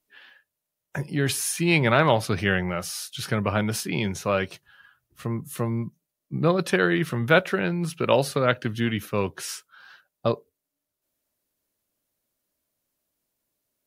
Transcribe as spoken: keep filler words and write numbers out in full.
you're seeing, and I'm also hearing this just kind of behind the scenes, like from from military, from veterans, but also active duty folks, uh,